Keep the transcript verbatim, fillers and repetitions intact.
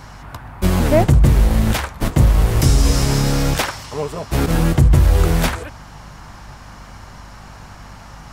Okay. Vamos.